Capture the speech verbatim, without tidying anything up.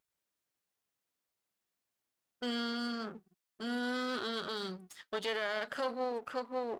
嗯嗯嗯嗯，我觉得客户客户